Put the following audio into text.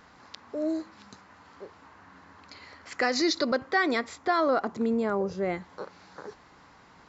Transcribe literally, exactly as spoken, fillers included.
скажи чтобы таня отстала от меня уже